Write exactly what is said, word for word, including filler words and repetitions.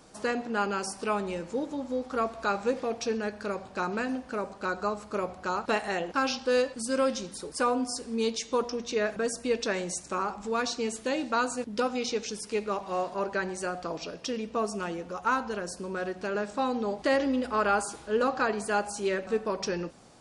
Dostępna na stronie w w w kropka wypoczynek kropka m e n kropka gov kropka p l. Każdy z rodziców, chcąc mieć poczucie bezpieczeństwa, właśnie z tej bazy dowie się wszystkiego o organizatorze, czyli pozna jego adres, numery telefonu, termin oraz lokalizację wypoczynku.